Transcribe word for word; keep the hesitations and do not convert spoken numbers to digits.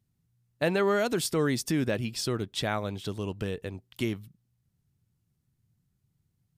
And there were other stories, too, that he sort of challenged a little bit and gave